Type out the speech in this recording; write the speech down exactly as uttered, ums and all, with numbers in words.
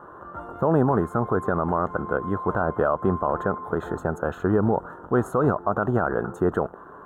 总理莫里森会见了墨尔本的医护代表，并保证会实现在十月末为所有澳大利亚人接种。